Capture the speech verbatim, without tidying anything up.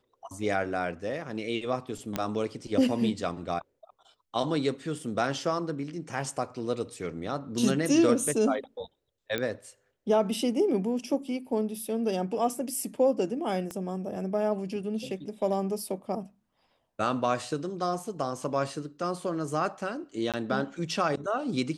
bazı yerlerde. Hani eyvah diyorsun, ben bu hareketi yapamayacağım galiba. Ama yapıyorsun. Ben şu anda bildiğin ters taklalar atıyorum ya. Bunların hep Ciddi dört beş misin? aylık oldu. Evet. Ya bir şey değil mi? Bu çok iyi kondisyonda. Yani bu aslında bir spor da değil mi aynı zamanda? Yani bayağı vücudunun şekli falan da sokar. Ben başladım dansa. Dansa başladıktan sonra zaten e, yani Hı. ben üç ayda yedi